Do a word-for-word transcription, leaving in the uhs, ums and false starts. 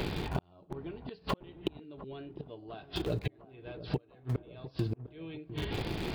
Uh, we're going to just put it in the one to the left. Apparently that's what everybody else has been doing.